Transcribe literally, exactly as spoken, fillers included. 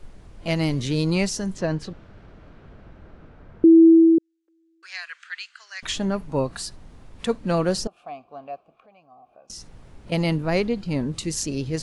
and ingenious and sensible. We had a pretty collection of books, took notice of Franklin at the printing office, and invited him to see his